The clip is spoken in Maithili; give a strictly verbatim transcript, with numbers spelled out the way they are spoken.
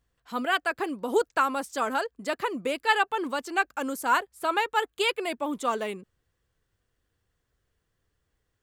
हमरा तखन बहुत तामस चढ़ल जखन बेकर अपन वचनक अनुसार समय पर केक नहि पहुँचौलनि।